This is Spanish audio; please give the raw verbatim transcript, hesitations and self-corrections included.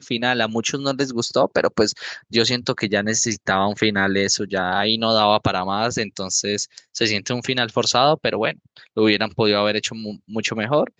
final, a muchos no les gustó, pero pues yo siento que ya necesitaba un final eso, ya ahí no daba para más, entonces se siente un final forzado, pero bueno, lo hubieran podido haber hecho mu- mucho mejor.